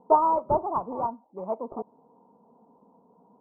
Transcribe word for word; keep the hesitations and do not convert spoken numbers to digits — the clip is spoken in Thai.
ได้ได้สถานที่ยังหรือให้ตัวคิด